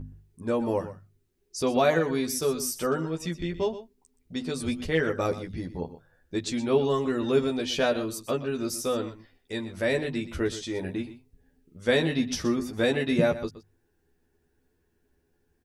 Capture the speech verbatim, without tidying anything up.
No more. So why are we so stern with you people? Because we care about you people, that you no longer live in the shadows under the sun in vanity Christianity, vanity truth, vanity apostolic.